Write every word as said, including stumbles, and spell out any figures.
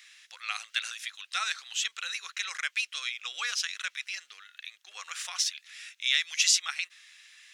por las, ante las dificultades, como siempre digo, es que lo repito y lo voy a seguir repitiendo. En Cuba no es fácil y hay muchísima gente